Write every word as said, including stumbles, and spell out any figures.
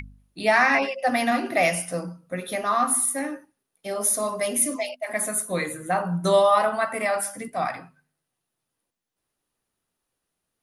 E ai, também não empresto, porque nossa, eu sou bem ciumenta com essas coisas. Adoro material de escritório.